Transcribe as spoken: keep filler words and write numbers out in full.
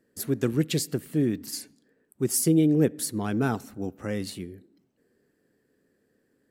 with the richest of foods. With singing lips my mouth will praise you.